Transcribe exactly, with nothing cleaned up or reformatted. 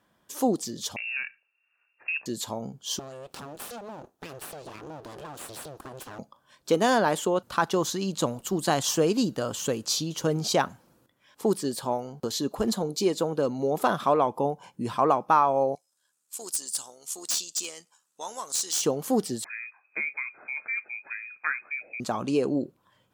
附子虫子虫属于同刺目半刺芽目的肉食性昆虫。简单的来说，它就是一种住在水里的水栖春象。附子虫可是昆虫界中的模范好老公与好老爸哦。附子虫夫妻间往往是雄附子虫找猎物，